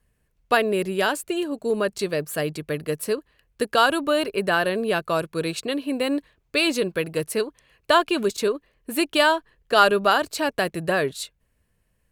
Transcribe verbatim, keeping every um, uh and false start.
پنٛنہِ ریٲستی حکوٗمت چہِ وٮ۪ب سایٹہِ پٮ۪ٹھ گٔژھِو تہٕ کارٕبٲرۍ اِدارن یا کارپوریشنن ہٕنٛدٮ۪ن پیجن پٮ۪ٹھ گٔژھِو تاکہِ وٕچھِو زِ کیٛاہ کارٕبار چھا تتہِ درج۔